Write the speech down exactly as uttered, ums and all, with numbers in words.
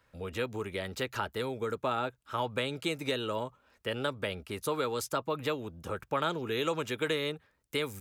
म्हज्या भुरग्याचें खातें उगडपाक हांव बँकेंत गेल्लों तेन्ना बँकेचो वेवस्थापक ज्या उद्धटपणान उलयलो म्हजेकडेन तें